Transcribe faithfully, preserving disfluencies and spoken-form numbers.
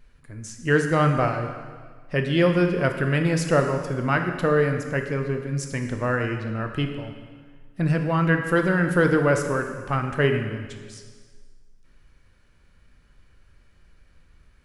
years gone by, had yielded after many a struggle to the migratory and speculative instinct of our age and our people, and had wandered further and further westward upon trading ventures.